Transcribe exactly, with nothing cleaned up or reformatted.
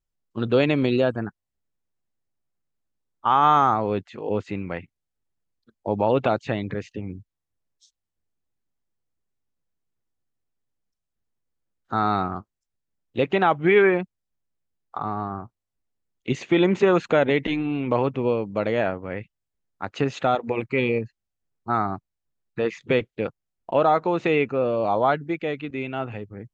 उन दो ही ने मिल जाते ना। हाँ वो वो सीन भाई, वो बहुत अच्छा इंटरेस्टिंग। हाँ लेकिन अभी, हाँ, इस फिल्म से उसका रेटिंग बहुत वो बढ़ गया है भाई, अच्छे स्टार बोल के। हाँ, रेस्पेक्ट। और आको उसे एक अवार्ड भी कह के देना था भाई।